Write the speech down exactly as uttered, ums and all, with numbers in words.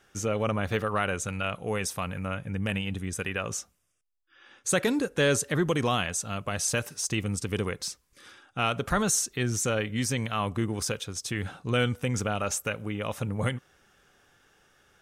He's uh, one of my favorite writers and uh, always fun in the in the many interviews that he does. Second, there's Everybody Lies uh, by Seth Stephens-Davidowitz. Uh, the premise is uh, using our Google searches to learn things about us that we often won't.